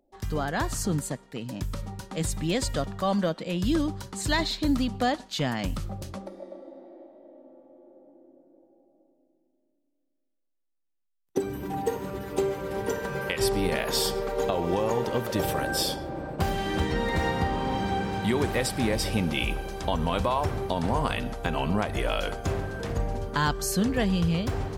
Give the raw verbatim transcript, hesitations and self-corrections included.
द्वारा सुन सकते हैं। S B S dot com dot A you slash Hindi पर जाएं। S B S, a world of difference. You're with S B S Hindi on mobile, online and on radio. आप सुन रहे हैं